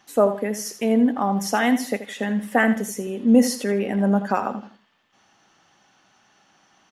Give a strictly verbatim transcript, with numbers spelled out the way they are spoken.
focus in on science fiction, fantasy, mystery, and the macabre.